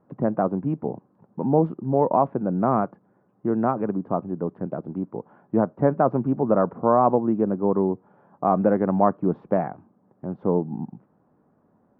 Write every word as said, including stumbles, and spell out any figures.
to ten thousand people. But most more often than not, you're not going to be talking to those ten thousand people. You have ten thousand people that are probably going to go to, um, that are going to mark you as spam. And so